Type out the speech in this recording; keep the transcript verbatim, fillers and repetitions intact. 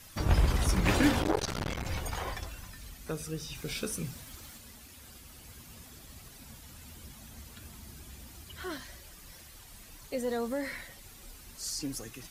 Hast du Mittel? Das ist richtig beschissen. Is it over? Seems like it.